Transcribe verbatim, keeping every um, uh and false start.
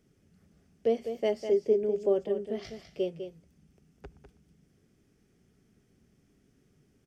Beth ers iddyn nhw fod yn fechgyn?